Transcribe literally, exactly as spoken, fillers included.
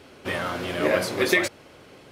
down, you know. Yeah, it's, it's it takes